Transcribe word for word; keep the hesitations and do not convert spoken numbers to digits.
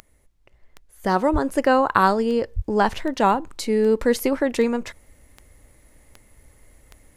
Several months ago, Allie left her job to pursue her dream of